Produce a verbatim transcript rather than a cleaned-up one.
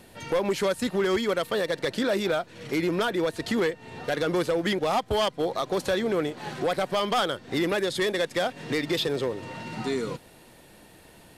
Kwa mwisho wa siku leo hii wanafanya katika kila hila ili mradi wasikiwe katika mbio za ubingwa. Hapo hapo Coastal Union watapambana ili mradi asiende katika relegation zone. Ndio.